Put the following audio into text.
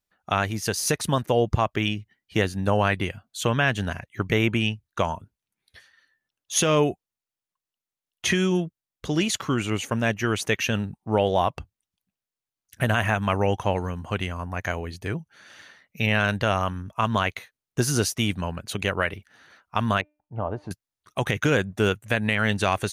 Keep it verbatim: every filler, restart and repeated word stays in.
Uh, he's a six-month-old puppy. He has no idea. So imagine that. Your baby gone. So two police cruisers from that jurisdiction roll up, and I have my roll call room hoodie on like I always do. And um, I'm like, this is a Steve moment, so get ready. I'm like, no, this is, okay, good. The veterinarian's office